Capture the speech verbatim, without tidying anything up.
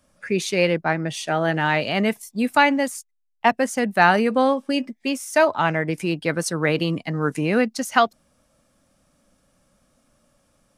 appreciated by Michelle and I. And if you find this episode valuable, we'd be so honored if you'd give us a rating and review. It just helps